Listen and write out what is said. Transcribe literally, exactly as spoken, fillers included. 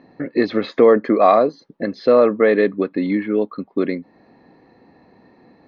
is restored to Oz and celebrated with the usual concluding